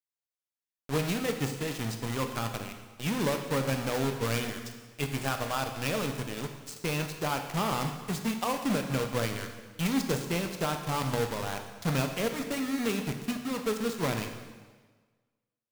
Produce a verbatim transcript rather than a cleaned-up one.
When you make decisions for your company, you look for the no-brainers. If you have a lot of mailing to do, Stamps dot com is the ultimate no-brainer. Use the Stamps dot com mobile app to mail everything you need to keep your business running.